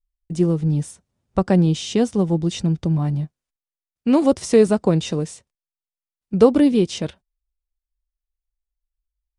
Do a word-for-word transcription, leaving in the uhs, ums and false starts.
Дело вниз, пока не исчезла в облачном тумане. Ну вот все и закончилось. Добрый вечер.